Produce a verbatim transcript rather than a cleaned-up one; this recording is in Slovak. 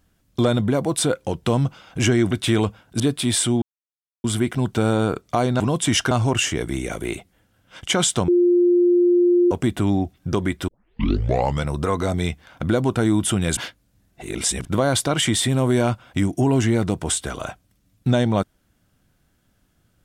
Len bľaboce o tom, že ju vrtil, z deti sú zvyknuté aj na noci škrá horšie výjavy. Často opitú, dobitú, pomenú drogami, bľabotajúcu nez... Hilsne. Dvaja starší synovia ju uložia do postele. Najmladší